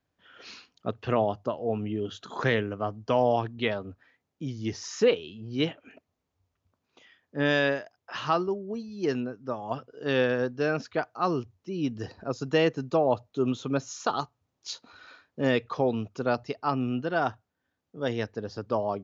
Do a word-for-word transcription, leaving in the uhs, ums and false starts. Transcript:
att prata om just själva dagen i sig. Eh, Halloween då, eh, den ska alltid, alltså det är ett datum som är satt eh, kontra till andra, vad heter det, så dagar